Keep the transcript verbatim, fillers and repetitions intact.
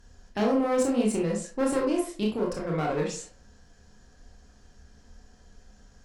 Eleanor's uneasiness was at least equal to her mother's.